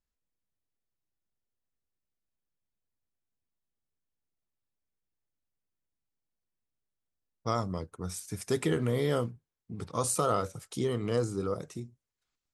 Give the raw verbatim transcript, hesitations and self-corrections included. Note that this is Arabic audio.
فاهمك، بس تفتكر ان هي بتأثر على تفكير الناس دلوقتي؟